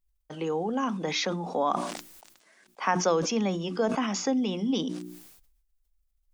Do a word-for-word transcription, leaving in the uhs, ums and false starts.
流浪的生活。他走进了一个大森林里，